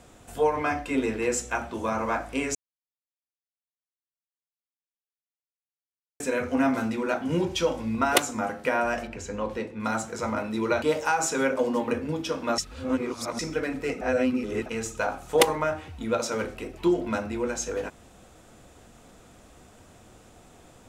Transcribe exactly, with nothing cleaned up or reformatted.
forma que le des a tu barba es tener una mandíbula mucho más marcada y que se note más esa mandíbula, que hace ver a un hombre mucho más. Simplemente de esta forma y vas a ver que tu mandíbula se verá